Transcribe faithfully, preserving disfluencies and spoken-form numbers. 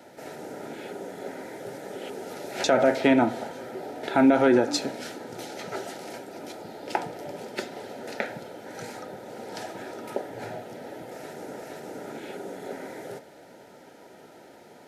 চাটা খেয়ে নাও, ঠান্ডা হয়ে যাচ্ছে।